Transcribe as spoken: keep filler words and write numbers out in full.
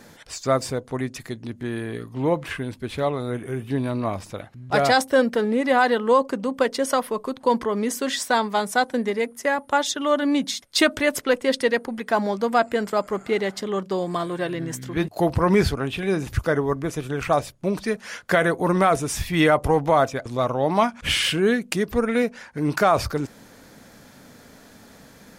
situația politică de pe glob și în special în regiunea noastră. Da. Această întâlnire are loc după ce s-au făcut compromisuri și s-a avansat în direcția pașilor mici. Ce preț plătește Republica Moldova pentru apropierea celor două maluri ale Nistrului? Compromisurile cele despre care vorbesc, acele șase puncte care urmează să fie aprobate la Roma și chipurile în caz când